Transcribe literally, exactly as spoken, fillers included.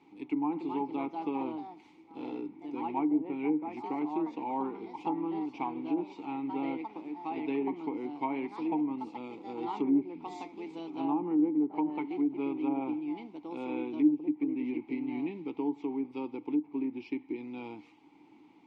It reminds us of that uh, uh, the migrant and refugee crisis are common challenges, and uh, they require common uh, uh, solutions. And I'm in regular contact with uh, the uh, leadership in the European Union, but also with uh, the political leadership in uh,